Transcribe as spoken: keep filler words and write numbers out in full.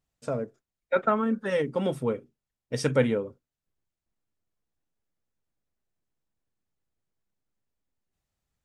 ¿Sabes? Exactamente cómo fue ese periodo.